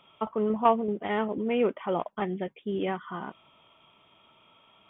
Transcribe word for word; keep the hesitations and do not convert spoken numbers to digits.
คุณพ่อคุณแม่เขาไม่หยุดทะเลาะกันสักทีอะค่ะ